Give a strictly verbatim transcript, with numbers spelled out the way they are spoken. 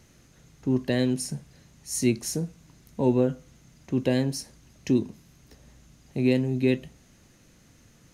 two times six over two times two. Again we get